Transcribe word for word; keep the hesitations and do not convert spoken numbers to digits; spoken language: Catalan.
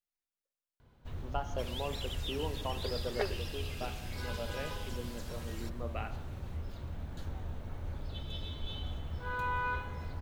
Va ser molt actiu en contra de la joventut basc navarrès i del nacionalisme basc.